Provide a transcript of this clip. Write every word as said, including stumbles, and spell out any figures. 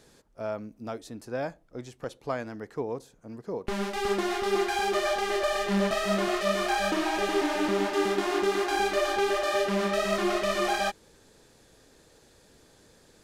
um, notes into there. I just press play and then record and record.